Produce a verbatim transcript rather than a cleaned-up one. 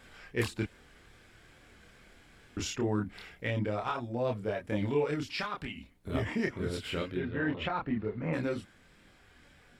It's the restored, and uh, I love that thing. A little, it was choppy. Yeah, it was, it was choppy. It was very choppy, but man, those